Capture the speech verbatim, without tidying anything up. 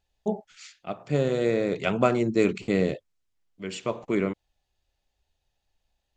앞에 양반인데 이렇게 멸시받고 이러면